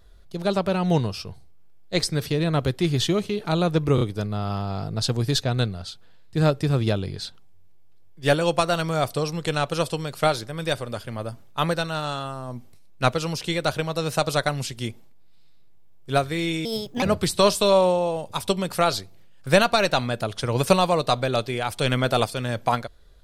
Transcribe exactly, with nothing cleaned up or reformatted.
και βγάλει τα πέρα μόνος σου. Έχεις την ευκαιρία να πετύχεις ή όχι, αλλά δεν πρόκειται να, να σε βοηθήσει κανένας. Τι θα, τι θα διάλεγες? Διαλέγω πάντα να είμαι ο εαυτός μου και να παίζω αυτό που με εκφράζει. Δεν με ενδιαφέρουν τα χρήματα. Άμα ήταν να, να παίζω μουσική για τα χρήματα, δεν θα έπαιζα καν μουσική. Δηλαδή, μένω πιστός στο αυτό που με εκφράζει. Δεν απαραίτητα metal, ξέρω εγώ. Δεν θέλω να βάλω ταμπέλα ότι αυτό είναι metal, αυτό είναι punk.